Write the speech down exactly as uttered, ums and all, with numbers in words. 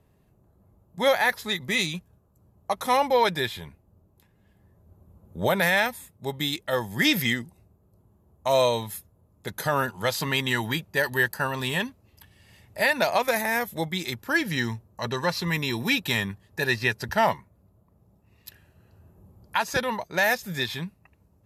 will actually be a combo edition. One half will be a review of the current WrestleMania week that we're currently in. And the other half will be a preview of the WrestleMania weekend that is yet to come. I said on last edition